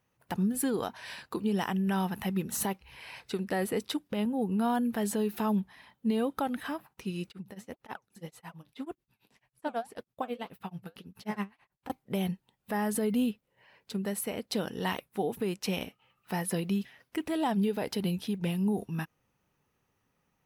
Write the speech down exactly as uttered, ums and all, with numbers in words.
tắm rửa cũng như là ăn no và thay bỉm sạch. Chúng ta sẽ chúc bé ngủ ngon và rời phòng. Nếu con khóc thì chúng ta sẽ tạm rời xa một chút. Sau đó sẽ quay lại phòng và kiểm tra, tắt đèn và rời đi. Chúng ta sẽ trở lại vỗ về trẻ và rời đi. Cứ thế làm như vậy cho đến khi bé ngủ mà